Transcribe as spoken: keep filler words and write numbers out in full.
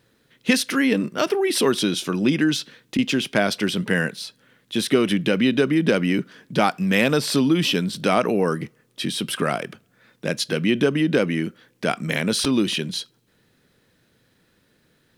history, and other resources for leaders, teachers, pastors, and parents. Just go to w w w dot manna solutions dot org to subscribe. That's w w w dot manna solutions dot org.